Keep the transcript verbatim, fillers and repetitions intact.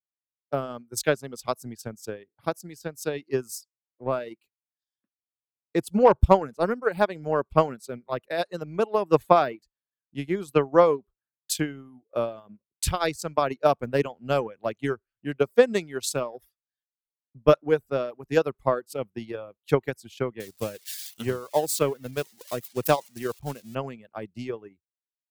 Um, this guy's name is Hatsumi Sensei. Hatsumi Sensei is like, it's more opponents. I remember it having more opponents, and like at, in the middle of the fight, you use the rope to um, tie somebody up, and they don't know it. Like you're you're defending yourself, but with uh, with the other parts of the uh, Kyoketsu Shoge. But you're also in the middle, like without your opponent knowing it, ideally.